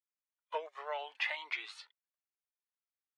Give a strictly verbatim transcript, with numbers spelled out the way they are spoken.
Overall changes.